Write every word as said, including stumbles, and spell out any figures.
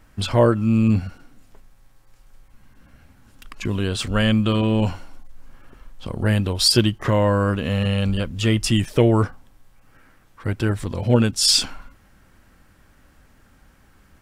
Harden, Julius Randle, so Randle City card, and yep, J T Thor right there for the Hornets.